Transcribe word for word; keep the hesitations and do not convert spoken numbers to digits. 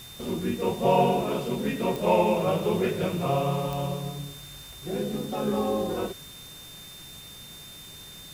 Subito fora, subito fora, dovete andare. E tutta l'ora